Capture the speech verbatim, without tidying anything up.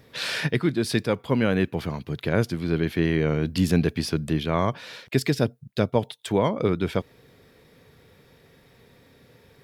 Écoute, c'est ta première année pour faire un podcast. Vous avez fait euh, dizaines d'épisodes déjà. Qu'est-ce que ça t'apporte, toi, euh, de faire